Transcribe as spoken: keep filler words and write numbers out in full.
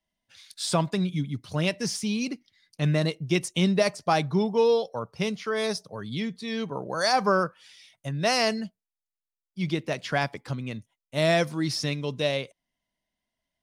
something you, you plant the seed and then it gets indexed by Google or Pinterest or YouTube or wherever. And then you get that traffic coming in every single day.